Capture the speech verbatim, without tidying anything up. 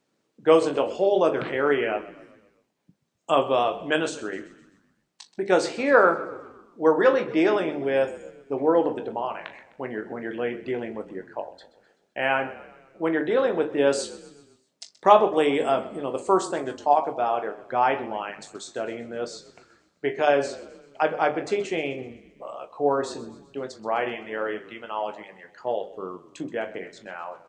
goes into a whole other area of uh, ministry, because here we're really dealing with the world of the demonic when you're, when you're dealing with the occult. And when you're dealing with this, probably uh, you know, the first thing to talk about are guidelines for studying this, because I've, I've been teaching a course and doing some writing in the area of demonology and the occult for two decades now.